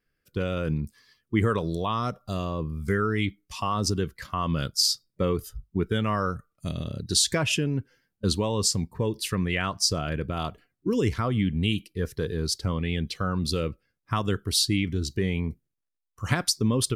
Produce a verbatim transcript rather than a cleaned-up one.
And we heard a lot of very positive comments, both within our uh, discussion, as well as some quotes from the outside about really how unique I F T A is, Tony, in terms of how they're perceived as being perhaps the most